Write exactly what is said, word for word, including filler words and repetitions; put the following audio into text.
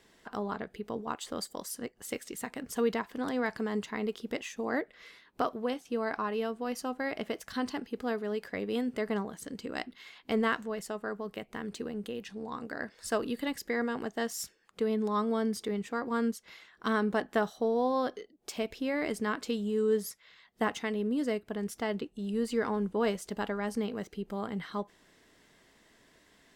a lot of people watch those full sixty seconds. So we definitely recommend trying to keep it short. But with your audio voiceover, if it's content people are really craving, they're going to listen to it. And that voiceover will get them to engage longer. So you can experiment with this, doing long ones, doing short ones. Um, but the whole tip here is not to use that trendy music, but instead use your own voice to better resonate with people and help